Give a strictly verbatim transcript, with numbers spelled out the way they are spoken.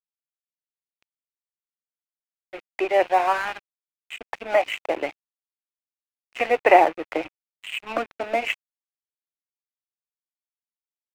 Respiră rar și primește-le. Celebrează-te și mulțumește